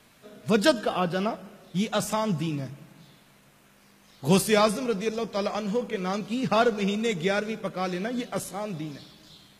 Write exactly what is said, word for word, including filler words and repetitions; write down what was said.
वजद का आ जाना ये आसान दीन है। गौसे आजम रदी अल्लाह ताला अन्हो के नाम की हर महीने ग्यारहवीं पका लेना ये आसान दीन है।